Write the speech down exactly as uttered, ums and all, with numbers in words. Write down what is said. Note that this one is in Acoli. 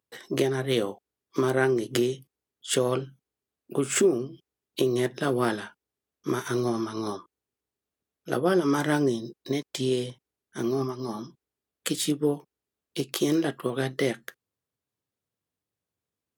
gin aryo ma rangigi col gucung i nget lawala ma angom angom. Lawala ma rangine tye angom angom kicibo i kin latwoke adek.